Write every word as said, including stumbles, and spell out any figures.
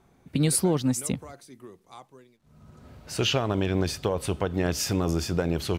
сложности. США намерены ситуацию поднять на заседании в